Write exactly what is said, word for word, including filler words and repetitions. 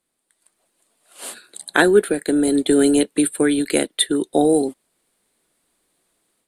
I would recommend doing it before you get too old.